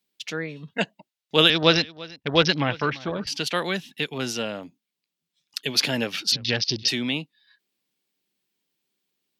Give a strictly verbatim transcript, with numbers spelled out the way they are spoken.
stream. Well, it wasn't. It wasn't. It wasn't my first choice to start with. It was. Uh, it was kind of suggested to me.